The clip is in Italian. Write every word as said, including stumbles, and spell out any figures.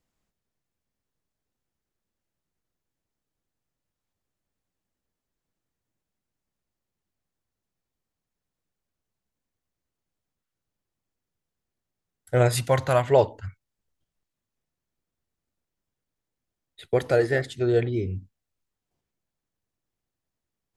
Allora si porta la flotta, si porta l'esercito di alieni.